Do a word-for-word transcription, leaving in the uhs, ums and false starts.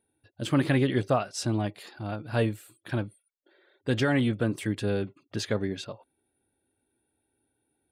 I just want to kind of get your thoughts and like uh, how you've kind of the journey you've been through to discover yourself.